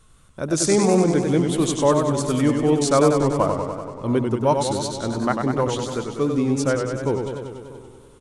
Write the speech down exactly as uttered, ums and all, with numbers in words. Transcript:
At the same moment, a glimpse was caught of Mister Leopold's sallow profile amid the boxes and the Macintoshes that filled the inside of the coach.